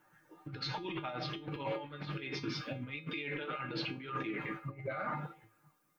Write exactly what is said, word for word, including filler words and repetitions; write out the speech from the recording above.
The school has two performance spaces, a main theatre and a studio theatre.